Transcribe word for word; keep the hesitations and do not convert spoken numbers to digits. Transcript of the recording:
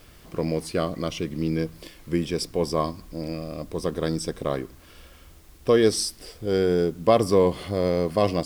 promocja naszej gminy wyjdzie spoza, poza granice kraju. To jest bardzo ważna